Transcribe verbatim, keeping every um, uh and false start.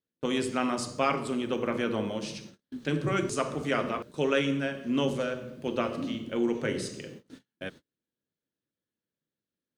To jest dla nas bardzo niedobra wiadomość. Ten projekt zapowiada kolejne nowe podatki europejskie.